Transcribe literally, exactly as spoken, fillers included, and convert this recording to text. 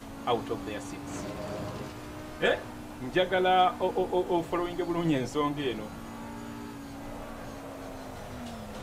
out of their seats. Eh? Njagala o following bulungi ensonga eno.